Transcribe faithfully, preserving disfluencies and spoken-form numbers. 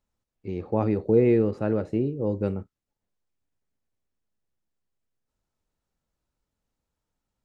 Eh, ¿jugás videojuegos, algo así? ¿O qué onda?